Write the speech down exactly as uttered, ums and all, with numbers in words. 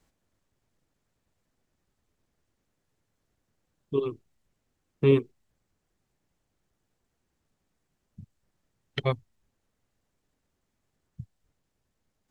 مم. مم. آه.